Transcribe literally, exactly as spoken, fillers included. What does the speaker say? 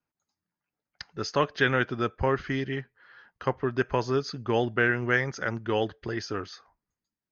The stock generated the porphyry, copper deposits, gold-bearing veins, and gold placers.